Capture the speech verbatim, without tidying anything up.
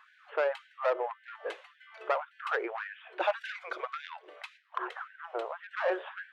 Same level of service. That was pretty weird. How did they even come up with it? I don't know. Was it